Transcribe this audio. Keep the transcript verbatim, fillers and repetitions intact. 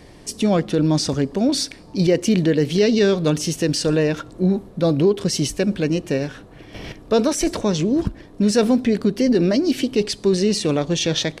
Question actuellement sans réponse, y a-t-il de la vie ailleurs dans le système solaire ou dans d'autres systèmes planétaires ? Pendant ces trois jours, nous avons pu écouter de magnifiques exposés sur la recherche actuelle